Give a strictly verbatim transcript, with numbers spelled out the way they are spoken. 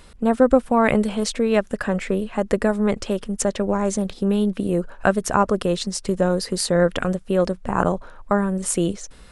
Never before in the history of the country had the government taken such a wise and humane view of its obligations to those who served on the field of battle or on the seas.